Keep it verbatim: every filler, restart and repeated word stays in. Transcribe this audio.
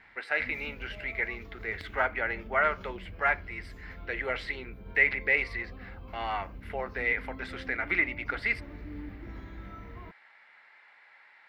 recycling industry get into the scrapyard, and what are those practices that you are seeing daily basis uh, for the for the sustainability? Because it's